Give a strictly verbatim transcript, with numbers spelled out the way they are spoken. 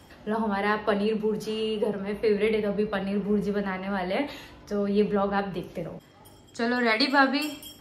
मतलब हमारा पनीर भुर्जी घर में फेवरेट है, तो अभी पनीर भुर्जी बनाने वाले हैं, तो ये ब्लॉग आप देखते रहो। चलो रेडी भाभी?